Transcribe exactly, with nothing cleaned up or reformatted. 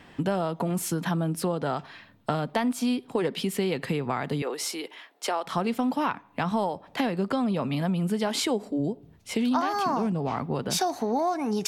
的公司他们做的呃单机或者 P C 也可以玩的游戏，叫逃离方块，然后它有一个更有名的名字叫锈湖，其实应该挺多人都玩过的。哦、锈湖你